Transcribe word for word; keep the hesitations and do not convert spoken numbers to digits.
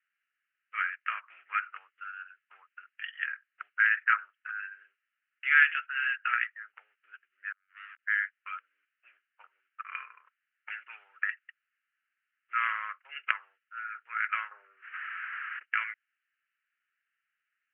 对，大部分都是硕士毕业，除非像是因为就是在一间公司里面去分不同的工作类型，那通常是会让比较